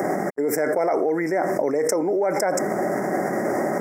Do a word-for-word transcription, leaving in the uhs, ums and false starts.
e fa kwa la o rile o le tsa no wa tsa